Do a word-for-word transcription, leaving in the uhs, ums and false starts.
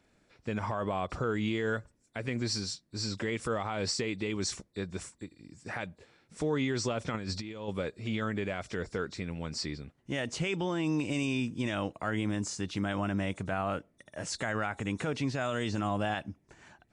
than Harbaugh per year. I think this is this is great for Ohio State. Day was had four years left on his deal, but he earned it after a thirteen and one season. Yeah, tabling any you know arguments that you might want to make about uh, skyrocketing coaching salaries and all that.